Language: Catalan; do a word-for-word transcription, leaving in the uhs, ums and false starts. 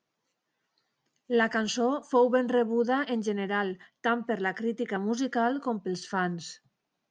La cançó fou ben rebuda en general tant per la crítica musical com pels fans.